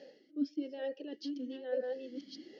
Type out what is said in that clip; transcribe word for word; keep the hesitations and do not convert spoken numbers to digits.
Possiede anche la cittadina analisi